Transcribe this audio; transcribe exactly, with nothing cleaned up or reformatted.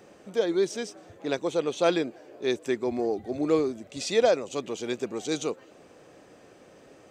Hay veces que las cosas no salen este, como, como uno quisiera, nosotros en este proceso